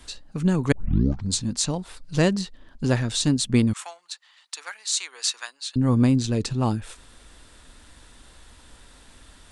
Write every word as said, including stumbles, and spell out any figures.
of no great importance in itself, led, as they have since been informed, to very serious events in Romain's later life.